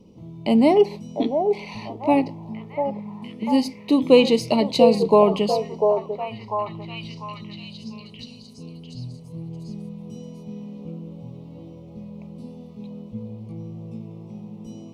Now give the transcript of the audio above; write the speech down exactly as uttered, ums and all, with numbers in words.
An elf? But these two pages are just gorgeous.